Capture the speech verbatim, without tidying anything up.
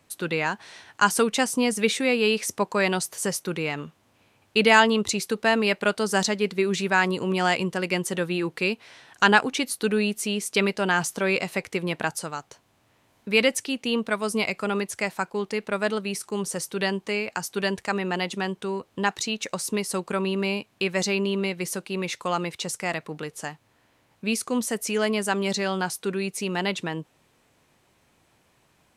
studia a současně zvyšuje jejich spokojenost se studiem. Ideálním přístupem je proto zařadit využívání umělé inteligence do výuky a naučit studující s těmito nástroji efektivně pracovat. Vědecký tým provozně ekonomické fakulty provedl výzkum se studenty a studentkami managementu napříč osmi soukromými i veřejnými vysokými školami v České republice. Výzkum se cíleně zaměřil na studující management.